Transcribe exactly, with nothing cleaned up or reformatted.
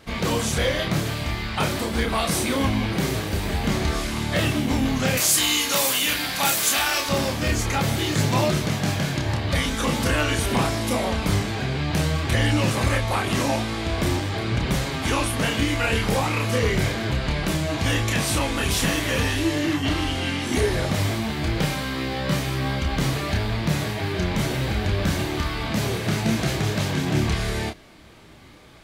No sé, harto de evasión, enmudecido y empachado de escapismo, encontré al espanto que nos reparió. Dios me libre y guarde de que eso me llegue. Yeah.